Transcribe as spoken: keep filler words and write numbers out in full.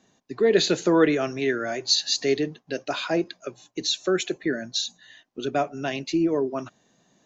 The greatest authority on meteorites stated that the height of its first appearance was about ninety or one hundred.